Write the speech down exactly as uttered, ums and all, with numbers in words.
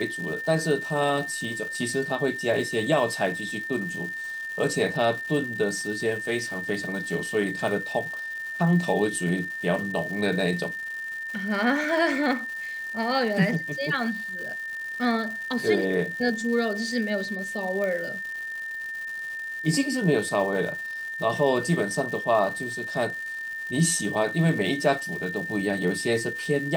为主的，但是它其中其实它会加一些药材继续炖煮，而且它炖的时间非常非常的久，所以它的汤汤头会属于比较浓的那一种。啊，哦，原来是这样子。嗯，哦，所以你对，的猪肉就是没有什么骚味儿了。已经是没有骚味了。然后基本上的话，就是看你喜欢，因为每一家煮的都不一样，有些是偏